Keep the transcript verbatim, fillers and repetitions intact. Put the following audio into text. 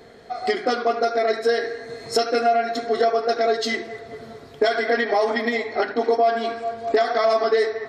कीर्तन बंद करायचे, सत्यनारायणाची पूजा बंद करायची. त्या ठिकाणी माऊलींनी आणि तुकोबांनी त्या काळामध्ये